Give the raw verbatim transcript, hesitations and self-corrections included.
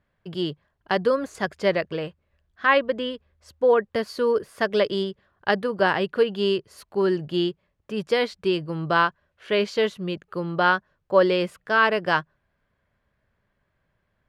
ꯒꯤ ꯑꯗꯨꯝ ꯁꯛꯆꯔꯛꯂꯦ, ꯍꯥꯏꯕꯗꯤ ꯁ꯭ꯄꯣꯔꯠꯇꯁꯨ ꯁꯛꯂꯛꯏ ꯑꯗꯨꯒ ꯑꯩꯈꯣꯏꯒꯤ ꯁ꯭ꯀꯨꯜꯒꯤ ꯇꯤꯆꯔꯁ ꯗꯦꯒꯨꯝꯕ, ꯐ꯭ꯔꯦꯁꯔꯁ ꯃꯤꯠꯀꯨꯝꯕ ꯀꯣꯂꯦꯖ ꯀꯥꯔꯒ